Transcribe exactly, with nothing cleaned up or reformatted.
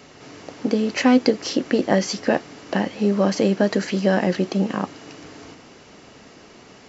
They tried to keep it a secret but he was able to figure everything out